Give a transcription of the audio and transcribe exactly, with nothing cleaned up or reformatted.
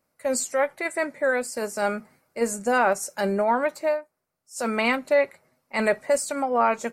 Constructive empiricism is thus a normative, semantic, and epistemological